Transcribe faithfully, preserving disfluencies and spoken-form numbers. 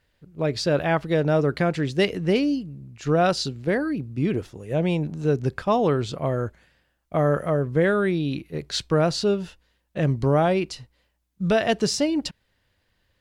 like I said, Africa and other countries, they they dress very beautifully. I mean, the, the colors are are are very expressive and bright, but at the same time,